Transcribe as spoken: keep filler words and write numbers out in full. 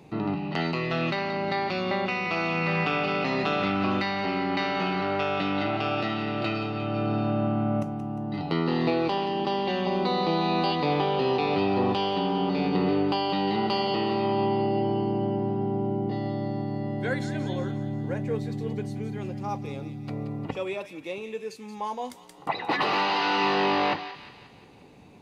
Very similar. Retro is just a little bit smoother on the top end. Shall we add some gain to this mama?